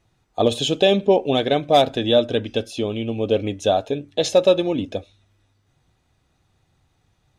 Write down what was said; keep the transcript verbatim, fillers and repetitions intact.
Allo stesso tempo, una gran parte di altre abitazioni non modernizzate è stata demolita.